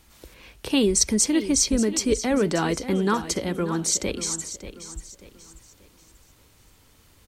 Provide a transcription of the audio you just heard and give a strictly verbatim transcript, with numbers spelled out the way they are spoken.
Keynes considered his humor too erudite and not to everyone's taste.